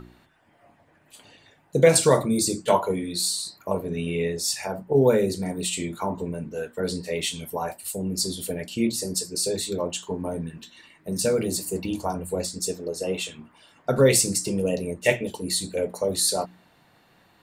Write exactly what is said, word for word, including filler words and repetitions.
The best rock music docus over the years have always managed to complement the presentation of live performances with an acute sense of the sociological moment, and so it is with the decline of Western civilization, a bracing, stimulating, and technically superb close-up